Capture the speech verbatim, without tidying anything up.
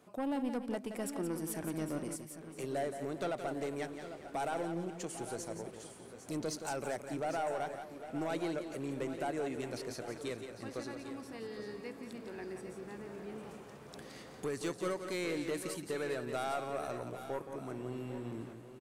¿Cuál ha habido pláticas con los desarrolladores? En el momento de la pandemia pararon muchos sus desarrollos. Y entonces, al reactivar ahora, no hay el, el inventario de viviendas que se requiere. Entonces, ¿cuál es el déficit o la necesidad de vivienda? Pues yo creo que el déficit debe de andar a lo mejor como en un